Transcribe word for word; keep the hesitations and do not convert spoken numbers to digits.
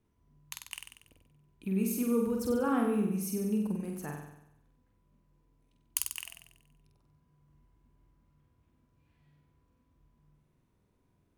Ìrísí roboto láàrin ìrísí onígun mẹ́ta.